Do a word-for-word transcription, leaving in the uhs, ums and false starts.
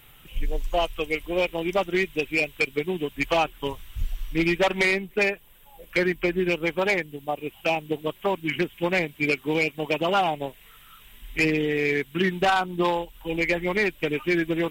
con il fatto che il governo di Madrid sia intervenuto di fatto militarmente per impedire il referendum, arrestando quattordici esponenti del governo catalano e blindando con le camionette le sedi delle